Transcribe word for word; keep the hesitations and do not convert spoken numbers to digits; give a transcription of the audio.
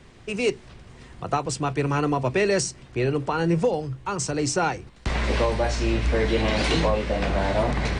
David. Matapos mapirmahan ng mga papeles, pinanumpanan ni Vong ang salaysay. Ikaw ba si Ferdinand Hipólito Navarro?